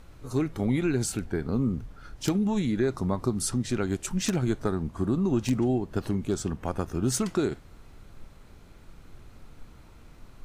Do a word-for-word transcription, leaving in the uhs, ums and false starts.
그걸 동의를 했을 때는 정부 일에 그만큼 성실하게 충실하겠다는 그런 의지로 대통령께서는 받아들였을 거예요.